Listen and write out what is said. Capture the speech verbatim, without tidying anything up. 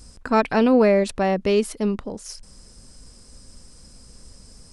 Caught unawares by a base impulse.